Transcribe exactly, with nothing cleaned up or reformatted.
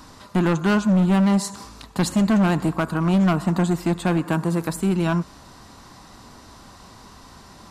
De los dos millones trescientos noventa y cuatro mil novecientos dieciocho habitantes de Castilla y León,